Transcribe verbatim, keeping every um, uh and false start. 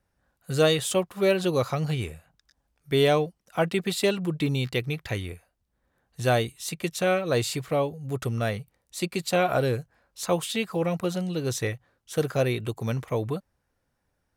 जाय सफ्टवेयर जौगाखांहोयो, बेयाव artificial बुद्दिनि technique थायो, जाय चिकित्सा लाइसिफ्राव बुथुमनाय चिकित्सा आरो सावस्रि खौरांफोरजों लोगोसे सोरखारि डकुमेन्टफ्रावबो।